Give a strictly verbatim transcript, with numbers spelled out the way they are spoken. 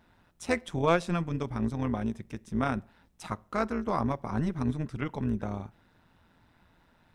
책 좋아하시는 분도 방송을 많이 듣겠지만 작가들도 아마 많이 방송 들을 겁니다.